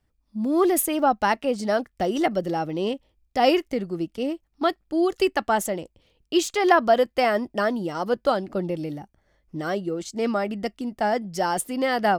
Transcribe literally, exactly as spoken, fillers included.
ಮೂಲ ಸೇವಾ ಪ್ಯಾಕೇಜನ್ಯಾಗ್ ತೈಲ ಬದ್ಲಾವಣೆ, ಟೈರ್ ತಿರ್ಗುವಿಕೆ ಮತ್ ಪೂರ್ತಿ ತಪಾಸಣೆ ಇಷ್ಟೆಲ್ಲಾ ಬರುತ್ತೆ ಅಂತ ನಾನ್ ಯಾವತ್ತೂ ಅನ್ಕೊಂಡಿರ್ಲಿಲ್ಲ. ನಾ ಯೋಚನೆ ಮಾಡಿದ್ದಕ್ಕಿಂತ ಜಾಸ್ತಿನೇ ಅದಾವ್!